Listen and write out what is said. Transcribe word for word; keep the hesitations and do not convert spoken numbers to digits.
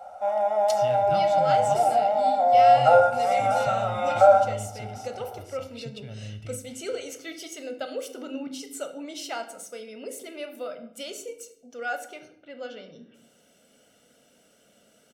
Нежелательно, и я, наверное, большую часть своей подготовки в прошлом году посвятила исключительно тому, чтобы научиться умещаться своими мыслями в десять дурацких предложений.